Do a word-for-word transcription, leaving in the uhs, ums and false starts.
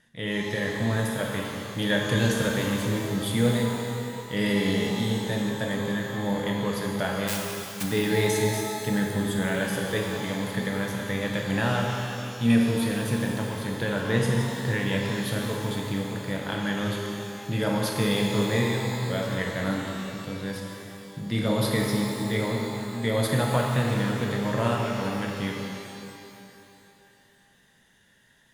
eh, tener como una estrategia, mirar que la estrategia sí me funcione, eh, y también, también tener como el porcentaje de veces que me funciona la estrategia. Digamos que tengo una estrategia determinada y me funciona el setenta por ciento de las veces, creería que eso es algo positivo porque al menos digamos que en promedio voy a salir ganando. Entonces digamos que sí, digamos, digamos que una parte del dinero que tengo ahorrado